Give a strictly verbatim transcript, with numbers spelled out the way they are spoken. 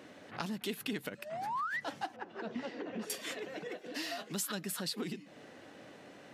على كيف كيفك. بس ناقصها شوية